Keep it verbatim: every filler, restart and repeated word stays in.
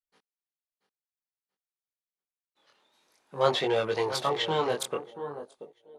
Once we know everything is functional, let's go.